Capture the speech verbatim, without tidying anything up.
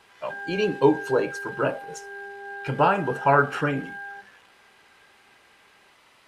Eating oat flakes for breakfast, combined with hard training,